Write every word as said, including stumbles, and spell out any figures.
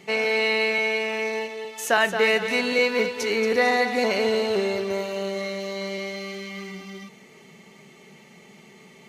साडे दिल विच रह गए ने।